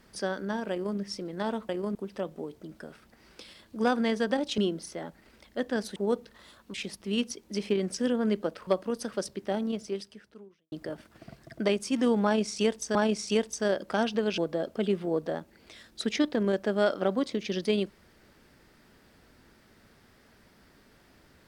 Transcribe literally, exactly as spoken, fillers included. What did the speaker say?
на районных семинарах, районных культработников. Главная задача МИМСа – это осуществить дифференцированный подход в вопросах воспитания сельских тружеников, дойти до ума и сердца, ума и сердца каждого года, полевода. С учетом этого в работе учреждений